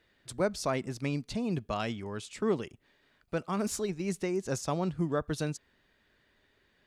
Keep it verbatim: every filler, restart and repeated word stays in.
Its website is maintained by yours truly. But honestly, these days, as someone who represents